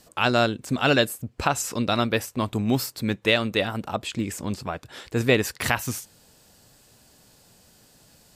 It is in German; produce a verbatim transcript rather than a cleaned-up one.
aller, zum allerletzten Pass und dann am besten noch, du musst mit der und der Hand abschließen und so weiter. Das wäre das krasseste.